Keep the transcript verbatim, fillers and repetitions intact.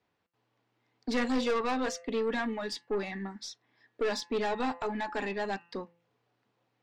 Ja de jove va escriure molts poemes, però aspirava a una carrera d'actor.